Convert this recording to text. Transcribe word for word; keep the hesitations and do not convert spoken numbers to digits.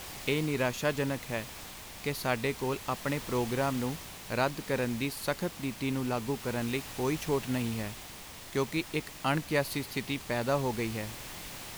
ਇਹ ਨਿਰਾਸ਼ਾਜਨਕ ਹੈ ਕਿ ਸਾਡੇ ਕੋਲ ਆਪਣੇ ਪ੍ਰੋਗਰਾਮ ਨੂੰ ਰੱਦ ਕਰਨ ਦੀ ਸਖ਼ਤ ਨੀਤੀ ਨੂੰ ਲਾਗੂ ਕਰਨ ਲਈ ਕੋਈ ਛੋਟ ਨਹੀਂ ਹੈ ਕਿਉਂਕਿ ਇੱਕ ਅਣਕਿਆਸੀ ਸਥਿਤੀ ਪੈਦਾ ਹੋ ਗਈ ਹੈ।